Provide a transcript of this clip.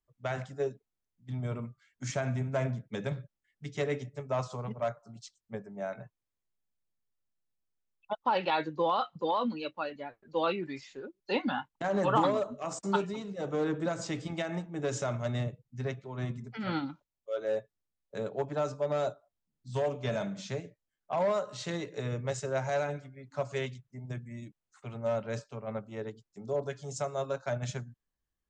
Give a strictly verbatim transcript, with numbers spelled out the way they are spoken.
Belki de bilmiyorum, üşendiğimden gitmedim. Bir kere gittim, daha sonra bıraktım, hiç gitmedim yani. Yapay geldi. Doğa, doğa mı yapay geldi? Doğa yürüyüşü değil mi? Yani Doğru doğa anladım. aslında değil de böyle biraz çekingenlik mi desem, hani direkt oraya gidip tak- Hmm. böyle e, o biraz bana zor gelen bir şey. Ama şey e, mesela herhangi bir kafeye gittiğimde, bir fırına, restorana, bir yere gittiğimde oradaki insanlarla kaynaşabiliyorum.